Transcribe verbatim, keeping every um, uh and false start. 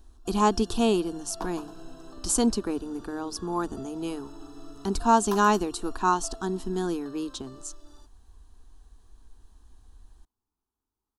It had decayed in the spring, disintegrating the girls more than they knew, and causing either to accost unfamiliar regions.